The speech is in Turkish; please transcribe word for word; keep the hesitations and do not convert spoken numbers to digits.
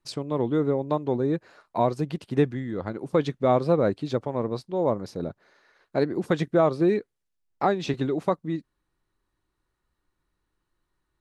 inovasyonlar oluyor ve ondan dolayı arıza gitgide büyüyor. Hani ufacık bir arıza belki Japon arabasında o var mesela. Hani bir ufacık bir arızayı aynı şekilde ufak bir